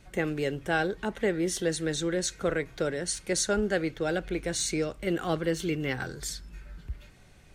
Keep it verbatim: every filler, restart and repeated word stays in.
ambiental ha previst les mesures correctores que són d'habitual aplicació en obres lineals.